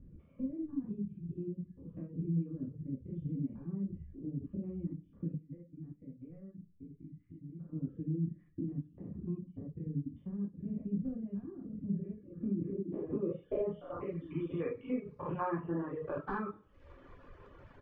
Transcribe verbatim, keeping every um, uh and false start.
Tellement étudié pour faire vivre leur intérêt général, au point que cette matériel est utilisé pour offrir une application qui s'appelle chat. Mais c'est tolérant, on dirait que c'est une recherche, elle dit je tue pour faire un développement.